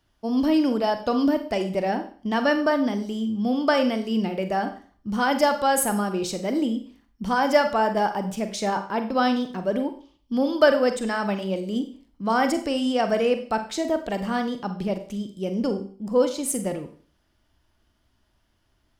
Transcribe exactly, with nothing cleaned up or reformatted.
ಒಂಬೈನೂರ ತೊಂಬತ್ತೈದರ ನವೆಂಬರ್‌ನಲ್ಲಿ ಮುಂಬೈನಲ್ಲಿ ನಡೆದ ಭಾಜಪ ಸಮಾವೇಶದಲ್ಲಿ ಭಾಜಪದ ಅಧ್ಯಕ್ಷ ಅಡ್ವಾಣಿ ಅವರು ಮುಂಬರುವ ಚುನಾವಣೆಯಲ್ಲಿ ವಾಜಪೇಯಿ ಅವರೇ ಪಕ್ಷದ ಪ್ರಧಾನಿ ಅಭ್ಯರ್ಥಿ ಎಂದು ಘೋಷಿಸಿದರು.